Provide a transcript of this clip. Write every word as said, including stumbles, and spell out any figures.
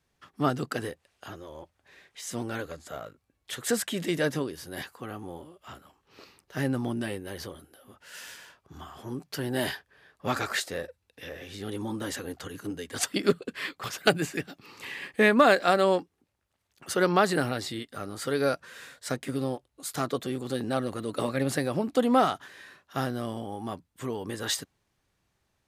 まあどっかであの質問がある方直接聞いていただいた方がいいですね。これはもうあの大変な問題になりそうなんで、まあ本当にね若くして、えー、非常に問題作に取り組んでいたということなんですが、えー、まああのそれはマジな話、あのそれが作曲のスタートということになるのかどうか分かりませんが、本当にまああのまあプロを目指して